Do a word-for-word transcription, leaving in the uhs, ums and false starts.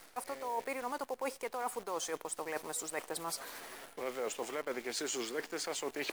Αυτό το πύρινο μέτωπο που έχει και τώρα φουντώσει, όπως το βλέπουμε στους δέκτες μας. Βεβαίως, το βλέπετε και εσείς στους δέκτες σας ότι έχει